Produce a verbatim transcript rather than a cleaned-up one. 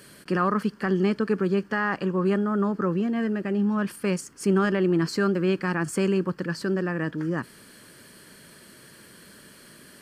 que el ahorro fiscal neto que proyecta el gobierno no proviene del mecanismo del F E S, sino de la eliminación de becas, aranceles y postergación de la gratuidad.